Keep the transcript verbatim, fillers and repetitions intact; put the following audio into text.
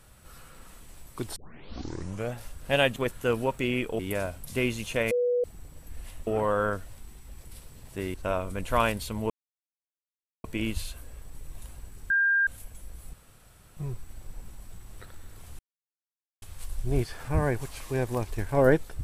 Good. And I with the whoopee or the uh, daisy chain or the uh, I've been trying some whoopies. Hmm. Neat. All right, what do we have left here? All right.